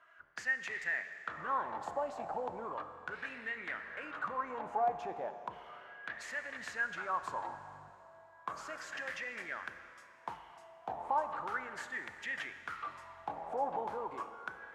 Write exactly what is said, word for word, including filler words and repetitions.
Senjite. nine. Spicy cold noodle. Bibin Nenya. eight. Korean fried chicken. seven. Samgyeopsal. six. Jjajangmyeon. five. Korean stew. Jjigae. four. Bulgogi.